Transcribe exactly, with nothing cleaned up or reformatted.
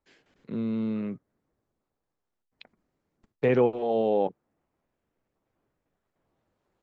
Mm, pero